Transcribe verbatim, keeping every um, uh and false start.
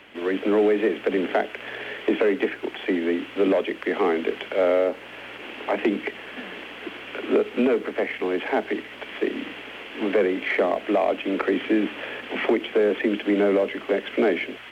The reason there always is, but in fact it's very difficult to see the, the logic behind it. Uh, I think that no professional is happy to see very sharp, large increases for which there seems to be no logical explanation.